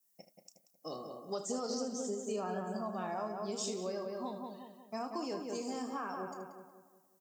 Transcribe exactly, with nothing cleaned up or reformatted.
呃，我之后就是实习完了之后嘛，然后也许我有空，然后有机会的话，我